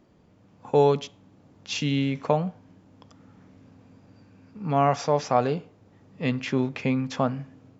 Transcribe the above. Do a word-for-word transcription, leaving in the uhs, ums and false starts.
Ho Chee Kong Maarof Salleh and Chew Kheng Chuan